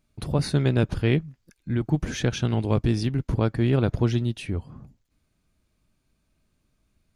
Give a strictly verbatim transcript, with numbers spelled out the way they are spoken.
Trois semaines après, le couple cherche un endroit paisible pour accueillir la progéniture.